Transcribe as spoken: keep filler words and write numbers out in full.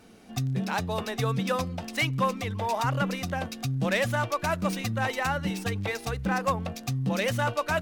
Te taco medio millón, cinco mil mojarras fritas. Por esa poca cosita ya dicen que soy tragón. Por esa poca